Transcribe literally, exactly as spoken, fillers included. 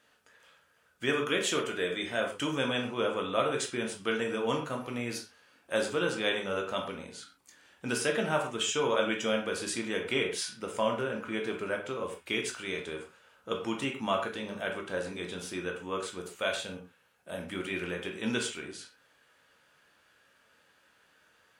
We have a great show today. We have two women who have a lot of experience building their own companies as well as guiding other companies. In the second half of the show, I'll be joined by Cecilia Gates, the founder and creative director of Gates Creative, a boutique marketing and advertising agency that works with fashion and beauty-related industries.